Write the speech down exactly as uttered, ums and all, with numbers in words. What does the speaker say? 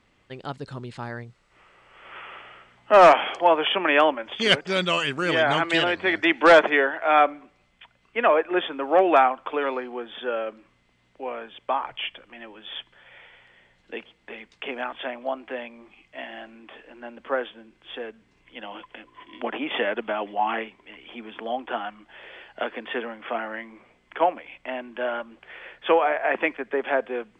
of the Comey firing? Oh, well, there's so many elements to yeah, it. No, no, really, yeah, no I mean, kidding, let me take man. a deep breath here. Um, you know, it, listen, the rollout clearly was uh, was botched. I mean, it was they they came out saying one thing, and and then the president said, you know, what he said about why he was a long time uh, considering firing Comey. And um, so I, I think that they've had to